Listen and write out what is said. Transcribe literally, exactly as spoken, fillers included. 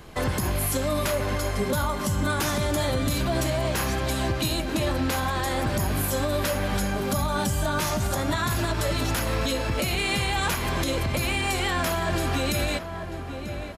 Zurück, du brauchst meine Liebe nicht. Gib mir mein Herz zurück, bevor es auseinanderbricht. Je eher, je eher du gehst.